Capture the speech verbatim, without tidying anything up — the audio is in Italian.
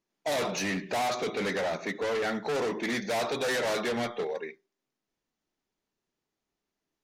Oggi il tasto telegrafico è ancora utilizzato dai radioamatori.